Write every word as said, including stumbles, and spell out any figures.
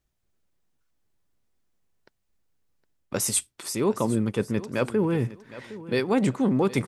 Bah, c'est c'est haut quand même, quatre mètres. Mais après, ouais. Mais ouais, du coup, moi, t'es-